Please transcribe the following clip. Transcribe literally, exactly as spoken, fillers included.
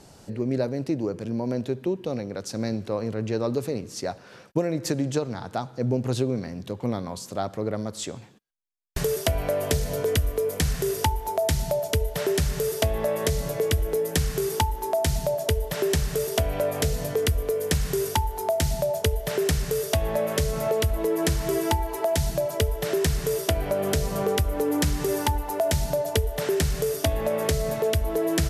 duemilaventidue. Per il momento è tutto, un ringraziamento in regia ad Aldo Fenizia, buon inizio di giornata e buon proseguimento con la nostra programmazione.